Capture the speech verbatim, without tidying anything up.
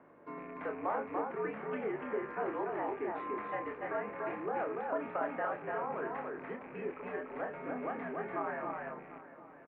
The monthly is the total package and is priced below twenty-five thousand dollars. This vehicle has less than one hundred miles.